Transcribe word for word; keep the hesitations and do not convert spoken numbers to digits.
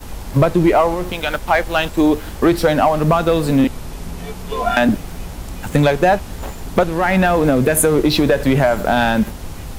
but we are working on a pipeline to retrain our models in and things like that. But right now, no, that's the issue that we have, and